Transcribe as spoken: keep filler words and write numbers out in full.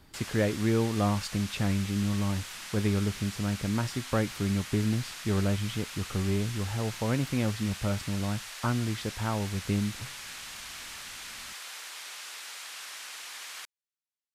to create real lasting change in your life. Whether you're looking to make a massive breakthrough in your business, your relationship, your career, your health, or anything else in your personal life, unleash the power within